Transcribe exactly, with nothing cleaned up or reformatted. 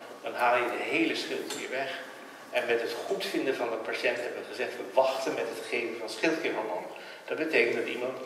Dan haal je de hele schildklier weg. En met het goedvinden van de patiënt hebben we gezegd, we wachten met het geven van schildklierhormoon. Dat betekent dat iemand